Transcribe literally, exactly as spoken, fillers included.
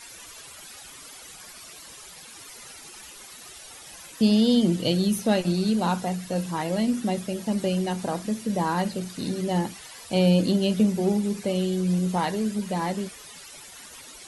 Sim, é isso aí, lá perto das Highlands, mas tem também na própria cidade, aqui na, é, em Edimburgo, tem vários lugares